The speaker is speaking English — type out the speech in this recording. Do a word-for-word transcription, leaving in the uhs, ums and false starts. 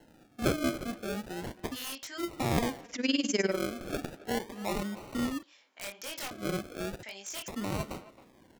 P two three zero and date of birth twenty-six